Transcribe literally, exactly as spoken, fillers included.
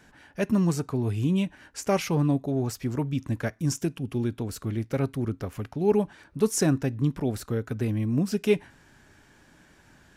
етномузикологині, старшого наукового співробітника Інституту литовської літератури та фольклору, доцента Дніпровської академії музики,